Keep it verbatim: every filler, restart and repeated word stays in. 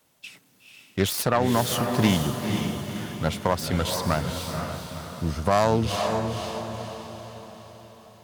Este será o nosso trilho nas próximas semanas. Os vales